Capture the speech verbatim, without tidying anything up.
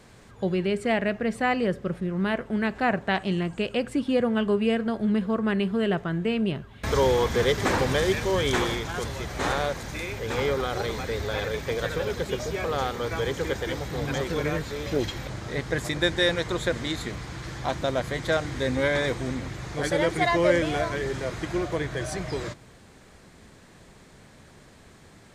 Obedece a represalias por firmar una carta en la que exigieron al gobierno un mejor manejo de la pandemia. Nuestro derecho como médico y solicitar en ello la, reinte la reintegración y que se cumplan los derechos que tenemos como médicos. Es presidente de nuestro servicio hasta la fecha de nueve de junio. No se le aplicó el, el artículo cuarenta y cinco.